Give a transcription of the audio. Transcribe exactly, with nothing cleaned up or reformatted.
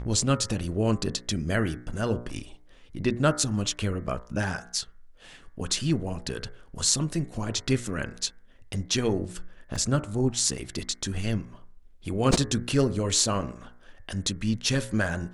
was not that he wanted to marry Penelope. He did not so much care about that. What he wanted was something quite different, and Jove has not vouchsafed it to him. He wanted to kill your son, and to be Chef Man